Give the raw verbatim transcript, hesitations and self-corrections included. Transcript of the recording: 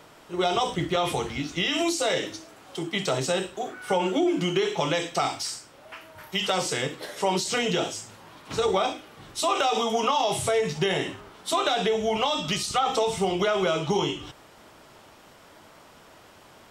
We are not prepared for this. He even said to Peter, he said, from whom do they collect tax? Peter said, from strangers. He said, well, so that we will not offend them, so that they will not distract us from where we are going.